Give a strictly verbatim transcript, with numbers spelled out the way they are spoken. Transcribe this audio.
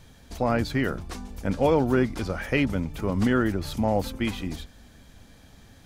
flies here. An oil rig is a haven to a myriad of small species.